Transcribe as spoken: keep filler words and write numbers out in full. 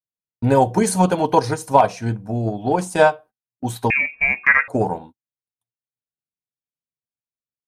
не описуватиму торжества, що відбулося у столиці Кором.